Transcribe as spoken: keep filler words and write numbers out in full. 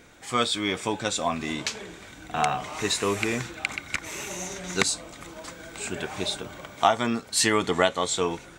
First, we will focus on the uh, pistol here. Just shoot the pistol. I haven't zeroed the red also